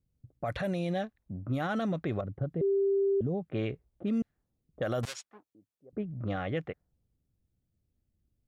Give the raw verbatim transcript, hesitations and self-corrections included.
पठनेन ज्ञानमपि वर्धते। लोके किं चलदस्ति इत्यपि ज्ञायते।